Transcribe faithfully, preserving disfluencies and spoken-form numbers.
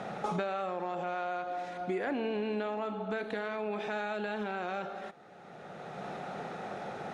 أخبارها بأن ربك أوحى لها